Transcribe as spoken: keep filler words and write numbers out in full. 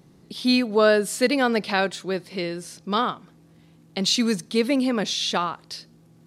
he was sitting on the couch with his mom, and she was giving him a shot